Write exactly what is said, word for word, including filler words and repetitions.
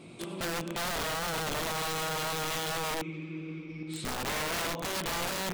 صراط